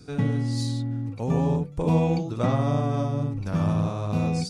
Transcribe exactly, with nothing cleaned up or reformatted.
o po dvanástej.